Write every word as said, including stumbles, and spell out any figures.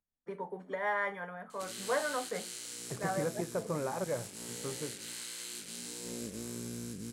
tipo cumpleaños, a lo mejor. Bueno, no sé. Es que aquí las fiestas son largas, entonces...